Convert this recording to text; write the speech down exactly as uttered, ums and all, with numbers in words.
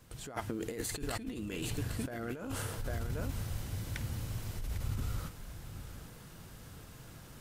Dropping, it's cocooning me. Fair enough, fair enough.